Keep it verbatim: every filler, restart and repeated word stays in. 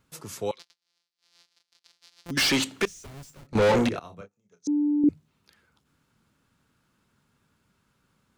gefordert. Frühschicht bis morgen die Arbeit niederzuziehen.